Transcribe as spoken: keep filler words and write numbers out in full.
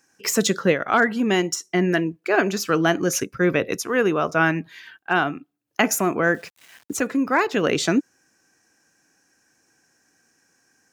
such a clear argument and then go and just relentlessly prove it. It's really well done. Um, excellent work. So congratulations.